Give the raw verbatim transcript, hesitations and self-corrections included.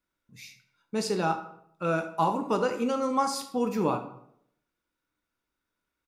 Mesela e, Avrupa'da inanılmaz sporcu var.